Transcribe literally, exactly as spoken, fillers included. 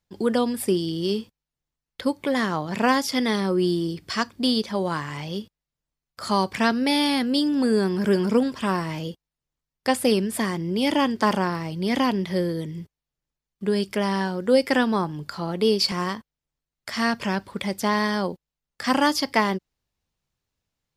อุดมศรีทุกเหล่าราชนาวีภักดีถวายขอพระแม่มิ่งเมืองเรืองรุ่งพรายเกษมสันต์นิรันตรายนิรันดร์เทินด้วยเกล้าด้วยกระหม่อมขอเดชะข้าพระพุทธเจ้าข้าราชการ